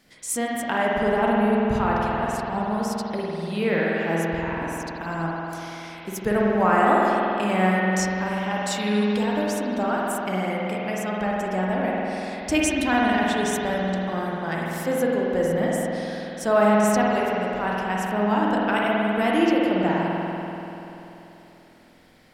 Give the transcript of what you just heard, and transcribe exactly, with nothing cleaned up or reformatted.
Since I put out a new podcast, almost a year has passed. Um, it's been a while, and I had to gather some thoughts and get myself back together and take some time to actually spend on my physical business. So I had to step away from the podcast for a while, but I am ready to come back.